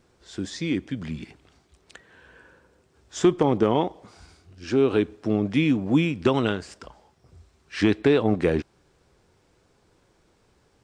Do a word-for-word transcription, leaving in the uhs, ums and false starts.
ceci est publié. Cependant, je répondis oui dans l'instant. J'étais engagé.